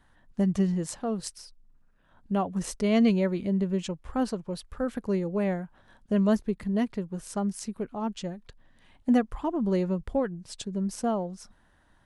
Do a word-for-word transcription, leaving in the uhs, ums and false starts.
than did his hosts. Notwithstanding every individual present was perfectly aware that it must be connected with some secret object, and that probably of importance to themselves.